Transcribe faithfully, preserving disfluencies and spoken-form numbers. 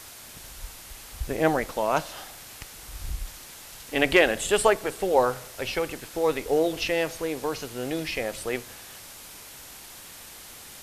the emery cloth. And again, it's just like before. I showed you before the old shaft sleeve versus the new shaft sleeve.